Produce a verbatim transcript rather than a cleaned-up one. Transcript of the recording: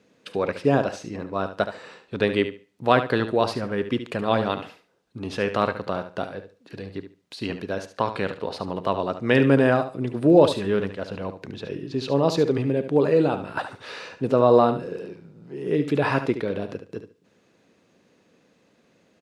vuodeksi jäädä siihen, vaan että jotenkin vaikka joku asia vei pitkän ajan, niin se ei tarkoita, että, että jotenkin siihen pitäisi takertua samalla tavalla. Että meillä menee niin kuin vuosia joidenkin asioiden oppimiseen. Siis on asioita, mihin menee puoli elämää. Niin tavallaan ei pidä hätiköidä, että, että